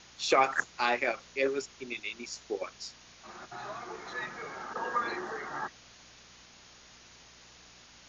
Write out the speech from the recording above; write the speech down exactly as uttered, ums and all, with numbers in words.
shots I have ever seen in any sport.